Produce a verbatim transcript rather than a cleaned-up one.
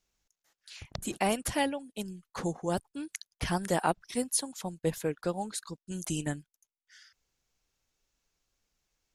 Die Einteilung in Kohorten kann der Abgrenzung von Bevölkerungsgruppen dienen.